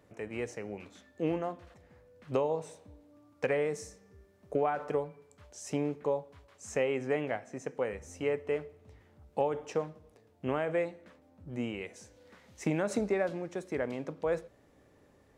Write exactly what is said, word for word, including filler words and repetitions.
de diez segundos. uno, dos, tres, cuatro, cinco, seis, venga, sí se puede. siete, ocho, nueve, diez. Si no sintieras mucho estiramiento, puedes